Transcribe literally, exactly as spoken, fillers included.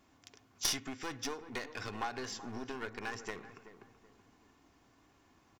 She preferred jokes that her mothers wouldn't recognise them.